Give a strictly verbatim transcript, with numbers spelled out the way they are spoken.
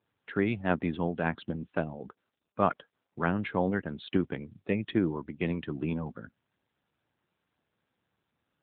tree have these old axemen felled, but, round-shouldered and stooping, they too were beginning to lean over.